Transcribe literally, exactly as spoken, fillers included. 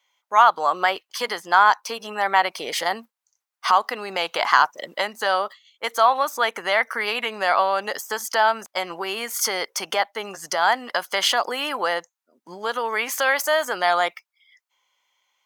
problem. My kid is not taking their medication. How can we make it happen? And so it's almost like they're creating their own systems and ways to, to get things done efficiently with little resources. And they're like,